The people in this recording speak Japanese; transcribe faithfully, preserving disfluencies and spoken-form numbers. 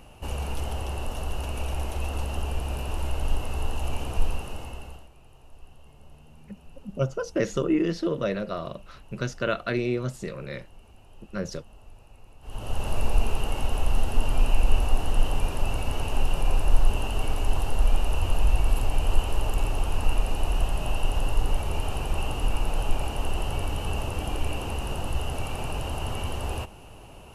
まあ、確かにそういう商売なんか昔からありますよね。なんでしょう。